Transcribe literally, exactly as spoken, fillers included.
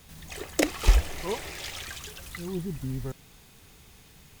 Oh, there was a beaver.